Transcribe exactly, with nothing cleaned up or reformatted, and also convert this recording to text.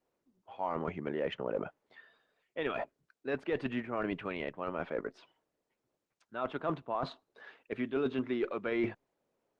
harm or humiliation or whatever. Anyway, let's get to Deuteronomy twenty-eight, one of my favorites. Now it shall come to pass, if you diligently obey